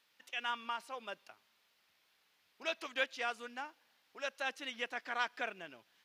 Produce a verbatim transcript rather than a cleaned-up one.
ጤናማ ሰው መጣ ሁለት ወብዶች ያዙና ሁለታችን እየተከራከርን ነው